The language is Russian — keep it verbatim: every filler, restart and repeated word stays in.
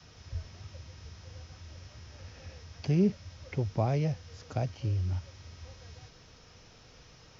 ты тупая скотина